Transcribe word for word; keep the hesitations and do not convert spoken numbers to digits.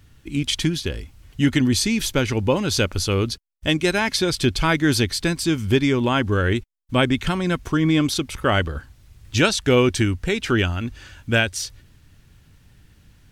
each Tuesday. You can receive special bonus episodes and get access to Tiger's extensive video library by becoming a premium subscriber. Just go to Patreon, that's